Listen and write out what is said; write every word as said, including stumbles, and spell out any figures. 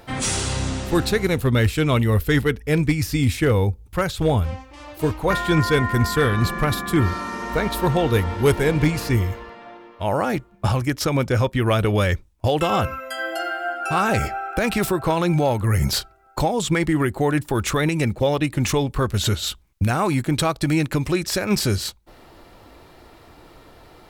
For ticket information on your favorite N B C show, press one. For questions and concerns, press two. Thanks for holding with N B C. All right, I'll get someone to help you right away. Hold on. Hi, thank you for calling Walgreens. Calls may be recorded for training and quality control purposes. Now you can talk to me in complete sentences.